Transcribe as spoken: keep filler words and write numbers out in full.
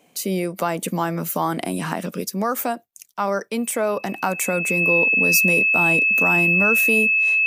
to you by Jemima Vaughn and Yahaira Brito Morfa. Our intro and outro jingle was made by Brian Murphy,